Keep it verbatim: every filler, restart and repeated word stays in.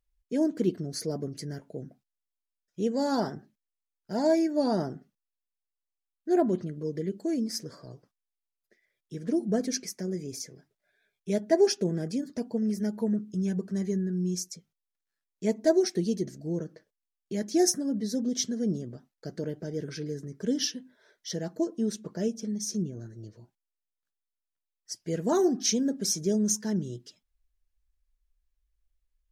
и он крикнул слабым тенорком: «Иван! А, Иван!» Но работник был далеко и не слыхал. И вдруг батюшке стало весело. И от того, что он один в таком незнакомом и необыкновенном месте, и от того, что едет в город, и от ясного безоблачного неба, которое поверх железной крыши широко и успокоительно синело на него. Сперва он чинно посидел на скамейке,